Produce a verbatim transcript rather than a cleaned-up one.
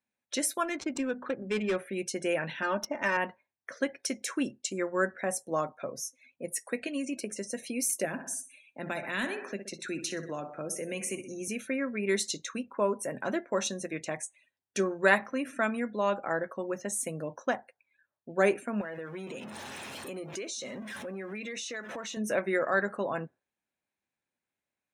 Just wanted to do a quick video for you today on how to add click to tweet to your WordPress blog posts. It's quick and easy, takes just a few steps. And by adding click to tweet to your blog post, it makes it easy for your readers to tweet quotes and other portions of your text directly from your blog article with a single click, right from where they're reading. In addition, when your readers share portions of your article on